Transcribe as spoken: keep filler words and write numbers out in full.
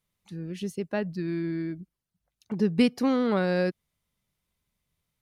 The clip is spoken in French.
de je sais pas, de, de béton. Euh...